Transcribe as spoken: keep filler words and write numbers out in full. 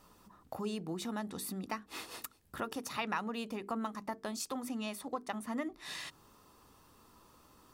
거의 모셔만 뒀습니다. 그렇게 잘 마무리될 것만 같았던 시동생의 속옷 장사는